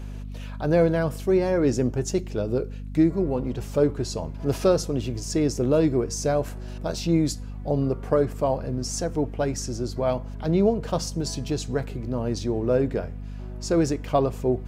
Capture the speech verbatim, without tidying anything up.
And there are now three areas in particular that Google want you to focus on. And the first one, as you can see, is the logo itself. That's used on the profile in several places as well. And you want customers to just recognize your logo. So is it colorful?